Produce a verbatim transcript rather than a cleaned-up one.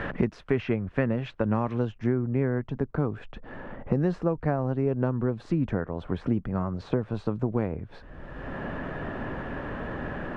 Its fishing finished, the Nautilus drew nearer to the coast. In this locality, a number of sea turtles were sleeping on the surface of the waves.